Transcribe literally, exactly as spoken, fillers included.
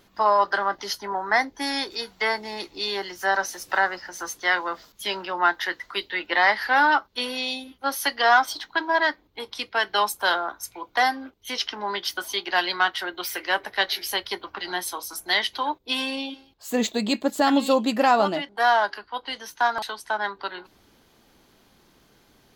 по-драматични моменти и Дени и Елизара се справиха с тях в сингъл матчовете, които играеха. И за сега всичко е наред. Екипа е доста сплотен. Всички момичета са играли мачове до сега, така че всеки е допринесъл с нещо. И срещу Египет само ами, за обиграване. Каквото и, да, каквото и да стане, ще останем първи.